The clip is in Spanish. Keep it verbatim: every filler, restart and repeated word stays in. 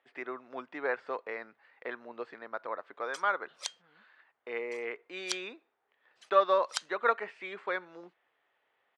existir un multiverso en el mundo cinematográfico de Marvel. Uh-huh. Eh, y todo, yo creo que sí fue muy